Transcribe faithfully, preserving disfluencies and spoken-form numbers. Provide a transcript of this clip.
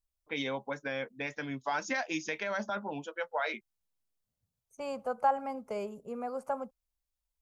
que llevo pues de, desde mi infancia y sé que va a estar por mucho tiempo ahí. Sí, totalmente. Y, y me gusta mucho